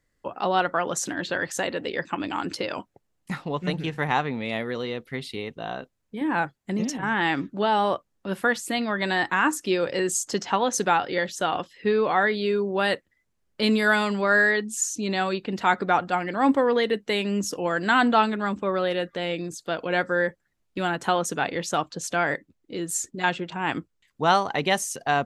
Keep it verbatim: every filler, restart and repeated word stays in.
a lot of our listeners are excited that you're coming on too. Well, thank mm-hmm. you for having me. I really appreciate that. Yeah, anytime. Yeah. Well, the first thing we're going to ask you is to tell us about yourself. Who are you? What, in your own words, you know, you can talk about Danganronpa related things or non-Danganronpa related things, but whatever you want to tell us about yourself to start is now's your time. Well, I guess uh,